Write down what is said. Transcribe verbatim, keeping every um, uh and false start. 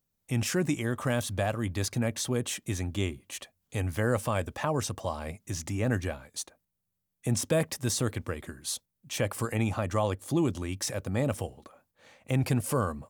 Ensure the aircraft's battery disconnect switch is engaged and verify the power supply is de-energized. Inspect the circuit breakers, check for any hydraulic fluid leaks at the manifold, and confirm